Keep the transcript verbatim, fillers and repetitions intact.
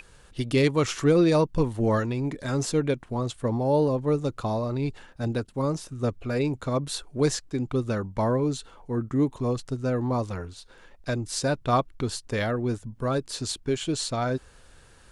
He gave a shrill yelp of warning, answered at once from all over the colony, and at once the playing cubs whisked into their burrows or drew close to their mothers, and sat up to stare with bright suspicious eyes.